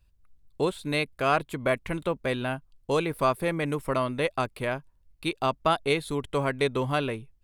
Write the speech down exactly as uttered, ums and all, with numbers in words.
ਉਸ ਨੇ ਕਾਰ 'ਚ ਬੈਠਣ ਤੋਂ ਪਹਿਲਾਂ ਉਹ ਲਿਫਾਫੇ ਮੈਨੂੰ ਫੜਾਉਂਦੇ ਆਖਿਆ ਕਿ ਆਪਾ ਇਹ ਸੂਟ ਤੁਹਾਡੇ ਦੋਹਾਂ ਲਈ.